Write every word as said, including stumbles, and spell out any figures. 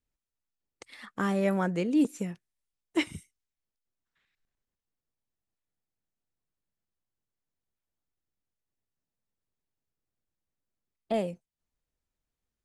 Ah, é uma delícia. É.